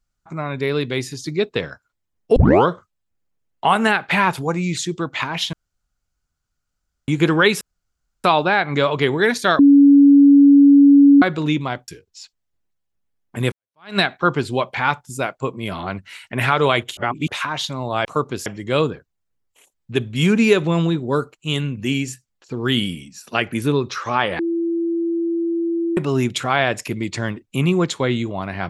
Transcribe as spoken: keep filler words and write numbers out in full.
on a daily basis to get there? Or on that path, what are you super passionate about? You could erase all that and go, okay, we're going to start. I believe my purpose is. And if I find that purpose, what path does that put me on? And how do I be passionate about purpose to go there? The beauty of when we work in these threes, like these little triads, I believe triads can be turned any which way you want to have.